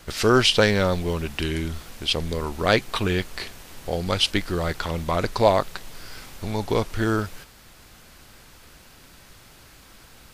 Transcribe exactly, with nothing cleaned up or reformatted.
The first thing I'm going to do is I'm going to right click on my speaker icon by the clock. I'm going to go up here